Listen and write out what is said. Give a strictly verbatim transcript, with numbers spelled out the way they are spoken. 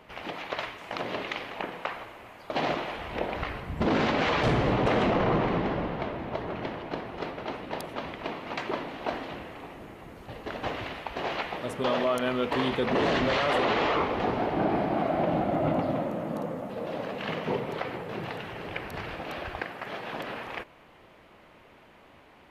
حسبنا الله ونعم الوكيل تدمير المنازل.